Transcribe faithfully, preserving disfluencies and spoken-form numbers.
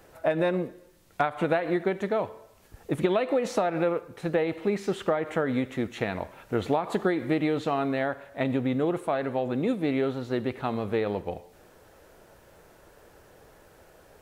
And then after that, you're good to go. If you like what you saw today, please subscribe to our YouTube channel. There's lots of great videos on there, and you'll be notified of all the new videos as they become available.